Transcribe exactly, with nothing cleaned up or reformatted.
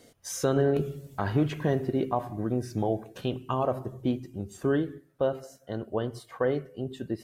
Suddenly, a huge quantity of green smoke came out of the pit in three puffs and went straight into the